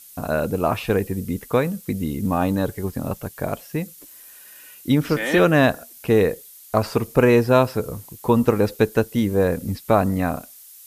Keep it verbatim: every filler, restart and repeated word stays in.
uh, dell'hash rate di Bitcoin, quindi miner che continuano ad attaccarsi. Inflazione sì. che a sorpresa, contro le aspettative, in Spagna